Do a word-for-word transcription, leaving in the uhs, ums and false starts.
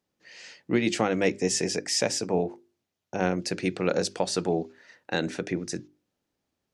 really trying to make this as accessible um, to people as possible, and for people to